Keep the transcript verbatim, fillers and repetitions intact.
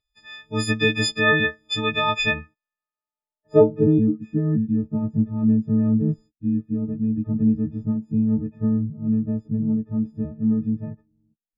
was the biggest barrier to adoption. So, can you share your thoughts and comments around this? Do you feel that maybe companies are just not seeing a return on investment when it comes to emerging tech?